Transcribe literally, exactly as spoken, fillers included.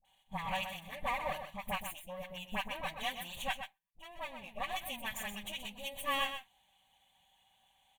哪位请领导我參加時報入面發表文章指出，應該如果喺政策上面出現偏差，